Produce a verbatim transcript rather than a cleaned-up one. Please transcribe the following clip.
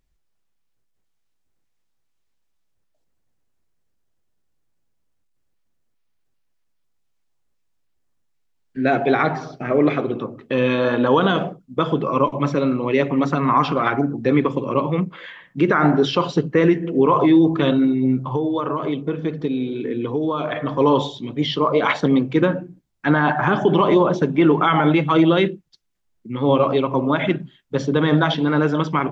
لا بالعكس، هقول لحضرتك، آه لو انا باخد اراء مثلا، وليكن مثلا عشرة قاعدين قدامي باخد ارائهم، جيت عند الشخص الثالث ورايه كان هو الراي البيرفكت، اللي هو احنا خلاص مفيش راي احسن من كده، انا هاخد رايه واسجله، اعمل ليه هايلايت ان هو راي رقم واحد، بس ده ما يمنعش ان انا لازم اسمع